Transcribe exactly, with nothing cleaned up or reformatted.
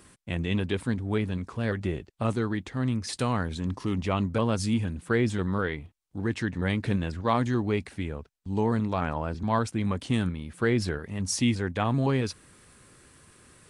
and in a different way than Claire did. Other returning stars include John Bell as Ethan Fraser Murray, Richard Rankin as Roger Wakefield, Lauren Lyle as Marcy McKimmy Fraser, and Caesar Damoy as